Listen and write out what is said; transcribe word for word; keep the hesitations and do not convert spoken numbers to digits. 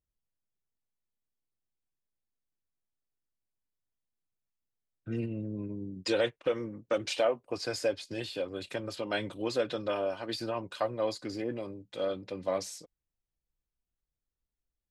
Hm, direkt beim, beim Sterbeprozess selbst nicht. Also ich kenne das bei meinen Großeltern, da habe ich sie noch im Krankenhaus gesehen und äh, dann war es